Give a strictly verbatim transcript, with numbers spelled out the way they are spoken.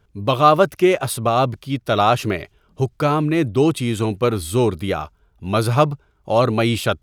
بغاوت کے اسباب کی تلاش میں حکام نے دو چیزوں پر زور دیا: مذہب اور معیشت۔